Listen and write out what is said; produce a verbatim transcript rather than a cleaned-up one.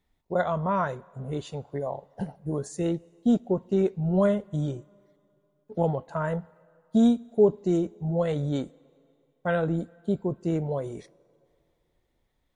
Where am I in Haitian Creole? You will say, qui côté moi yé. One more time, qui côté moi yé. Finally, qui côté moi yé.